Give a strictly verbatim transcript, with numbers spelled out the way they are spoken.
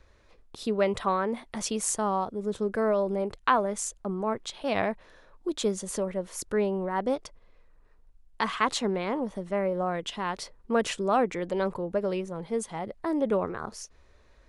he went on, as he saw the little girl named Alice, a March hare, which is a sort of spring rabbit, a hatcher man with a very large hat, much larger than Uncle Wiggily's on his head, and a dormouse.